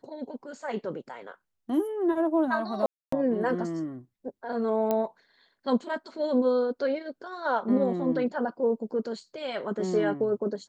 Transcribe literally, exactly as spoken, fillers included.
広告サイトみたいな。うん、なるほどなるほど。うん、なんか、あの、そのプラットフォームというか、もう本当にただ広告として、私はこういうことして